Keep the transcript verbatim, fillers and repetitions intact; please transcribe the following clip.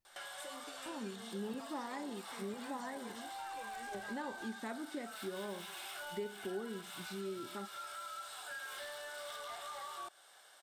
Não, não vai, não vai. Não, e sabe o que é pior? Depois de